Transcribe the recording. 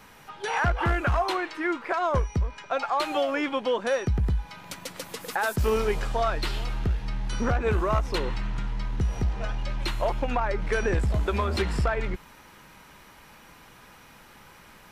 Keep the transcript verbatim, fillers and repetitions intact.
After an oh and two count, an unbelievable hit. Absolutely clutch. Brennan Russell. Oh my goodness, the most exciting